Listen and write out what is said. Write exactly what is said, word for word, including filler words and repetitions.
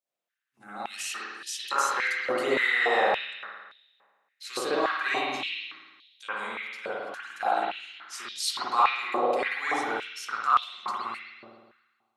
Não, você está certo, porque se você não aprende também, tá, se desculpar por qualquer coisa, você não está pronto.